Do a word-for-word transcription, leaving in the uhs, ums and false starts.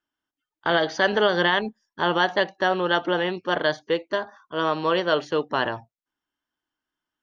Alexandre el Gran el va tractar honorablement per respecte a la memòria del seu pare.